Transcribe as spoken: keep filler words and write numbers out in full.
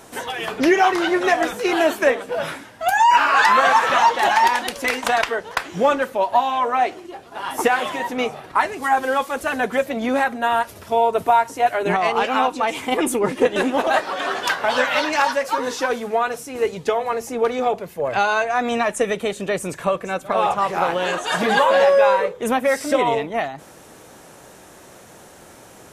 You don't even, you've never seen this thing. Ah, got that. I have the taste zapper. Wonderful. All right. Sounds good to me. I think we're having a real fun time. Now, Griffin, you have not pulled a box yet. Are there no, any I don't objects? know if my hands work anymore. Are there any objects from the show you want to see that you don't want to see? What are you hoping for? Uh, I mean, I'd say Vacation Jason's coconut's probably oh, top God. of the list. You love that guy. He's my favorite comedian, so, yeah.